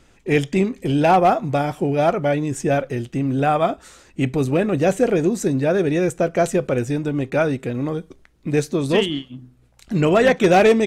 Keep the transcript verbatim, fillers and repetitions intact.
El Team Lava va a jugar, va a iniciar el Team Lava. Y pues bueno, ya se reducen, ya debería de estar casi apareciendo M K D I K en uno de, de estos dos. Sí. No vaya a quedar M